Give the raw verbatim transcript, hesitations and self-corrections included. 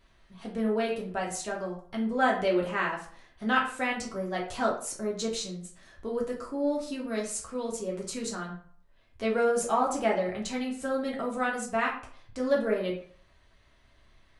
had been awakened by the struggle, and blood they would have, and not frantically like Celts or Egyptians, but with the cool, humorous cruelty of the Teuton. They rose all together, and turning Philemon over on his back, deliberated